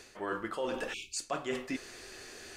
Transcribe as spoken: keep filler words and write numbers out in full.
word. We call it spaghetti.